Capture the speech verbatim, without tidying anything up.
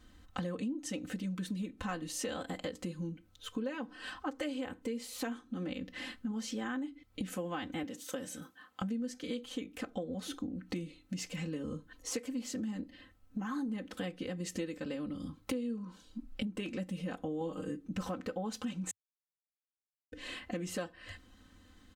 at lave ingenting, fordi hun blev sådan helt paralyseret af alt det, hun skulle lave. Og det her, det er så normalt. Men vores hjerne i forvejen er lidt stresset, og vi måske ikke helt kan overskue det, vi skal have lavet. Så kan vi simpelthen meget nemt reagere ved slet ikke at lave noget. Det er jo en del af det her over, berømte overspring, at vi så